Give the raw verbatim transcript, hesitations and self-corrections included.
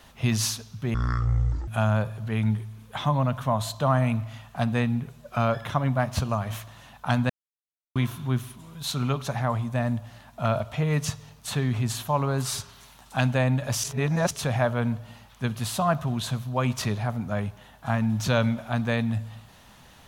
his being, uh, being hung on a cross, dying, and then uh, coming back to life. And then we've, we've sort of looked at how he then uh, appeared to his followers, and then ascended to heaven. The disciples have waited, haven't they? And um, and then